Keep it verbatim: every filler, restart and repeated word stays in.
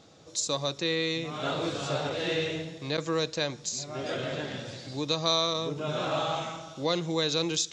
Sahate, never attempts. Buddha, one who has understood